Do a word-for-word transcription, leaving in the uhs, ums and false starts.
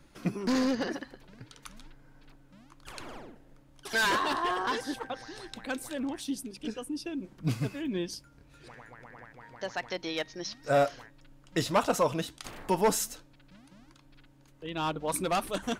Wo kannst du denn hochschießen? Ich krieg das nicht hin. Der will nicht. Das sagt er dir jetzt nicht. Äh, ich mach das auch nicht bewusst. Rena, du brauchst eine Waffe.